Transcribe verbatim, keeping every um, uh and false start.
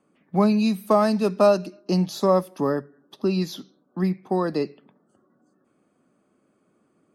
When you find a bug in software, please report it.